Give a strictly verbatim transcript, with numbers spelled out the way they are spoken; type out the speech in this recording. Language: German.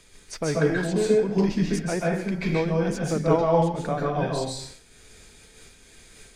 Zwei große, rundliche, eiförmige Knäuel seiner Daueraufgabe aus.